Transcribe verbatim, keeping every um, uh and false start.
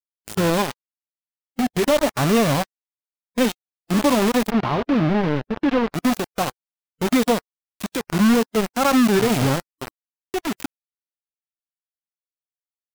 대답이 아니에요. 이번 언론에 좀 나오고 있는 거예요. 국제적으로 문제됐다. 여기에서 직접 근무했던 사람들의 이야기.